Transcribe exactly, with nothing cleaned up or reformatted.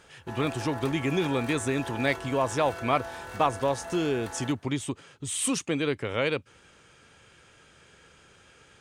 Durante o jogo da Liga Neerlandesa entre o N E C e o A Z Alkmaar, Bas Dost decidiu, por isso, suspender a carreira.